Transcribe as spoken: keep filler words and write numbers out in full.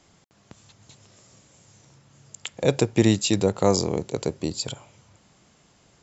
это перейти доказывает это питер